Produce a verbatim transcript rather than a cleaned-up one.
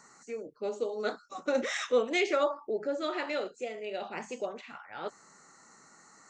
西五棵松呢。我们那时候五棵松还没有建那个华西广场，然后